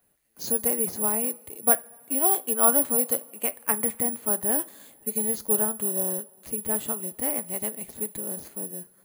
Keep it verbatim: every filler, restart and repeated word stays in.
So that is why they, but you know in order for you to get understand further we can just go down to the Singtel shop later and let them explain to us further.